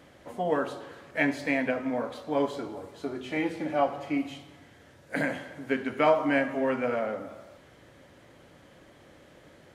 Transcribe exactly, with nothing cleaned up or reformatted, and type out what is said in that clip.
force and stand up more explosively. So the chains can help teach the development or the